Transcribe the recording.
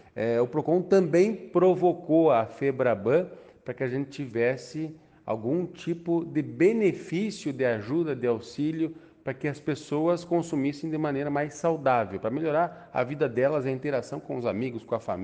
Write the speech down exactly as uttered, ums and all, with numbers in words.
É, o Procon também provocou a FEBRABAN para que a gente tivesse algum tipo de benefício de ajuda, de auxílio, para que as pessoas consumissem de maneira mais saudável, para melhorar a vida delas, a interação com os amigos, com a família.